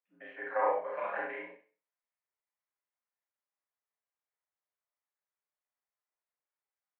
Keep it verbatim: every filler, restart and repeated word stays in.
مش بيكرهوك بس هم خايفين.